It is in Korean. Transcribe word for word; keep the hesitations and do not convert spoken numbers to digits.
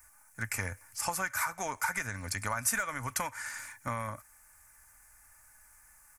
이렇게 서서히 가고 가게 되는 거죠. 이게 완치라고 하면 보통 어